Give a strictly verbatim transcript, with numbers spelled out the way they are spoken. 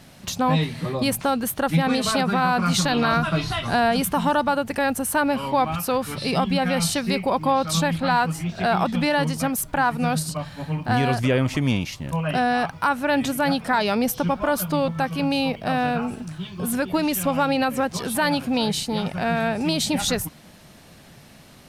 Jest to dystrofia mięśniowa Duchenne. Jest to choroba dotykająca samych chłopców i objawia się w wieku około trzech lat. Odbiera dzieciom sprawność. Nie rozwijają się mięśnie. A wręcz zanikają. Jest to po prostu takimi zwykłymi słowami nazwać zanik mięśni. Mięśni wszystkich.